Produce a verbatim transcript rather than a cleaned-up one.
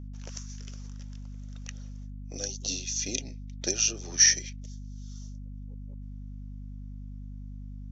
найди фильм ты живущий